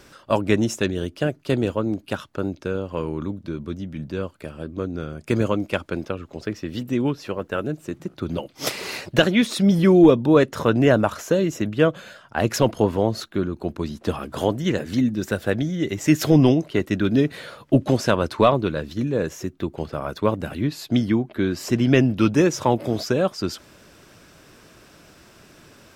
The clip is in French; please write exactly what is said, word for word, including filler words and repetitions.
organiste américain Cameron Carpenter au look de bodybuilder. Cameron Carpenter, je vous conseille ses vidéos sur Internet, c'est étonnant. Darius Milhaud a beau être né à Marseille, c'est bien à Aix-en-Provence que le compositeur a grandi, la ville de sa famille, et c'est son nom qui a été donné au conservatoire de la ville. C'est au conservatoire Darius Milhaud que Célimène Daudet sera en concert ce soir.